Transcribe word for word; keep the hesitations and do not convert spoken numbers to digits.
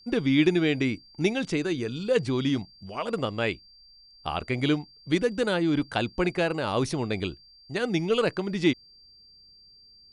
എന്റെ വീടിന് വേണ്ടി നിങ്ങൾ ചെയ്ത എല്ലാ ജോലിയും വളരെ നന്നായി. ആർക്കെങ്കിലും വിദഗ്ധനായ ഒരു കൽപ്പണിക്കാരനെ ആവശ്യമുണ്ടെങ്കിൽ ഞാൻ നിങ്ങളെ റെക്കമെൻഡ് ചെയ്യും.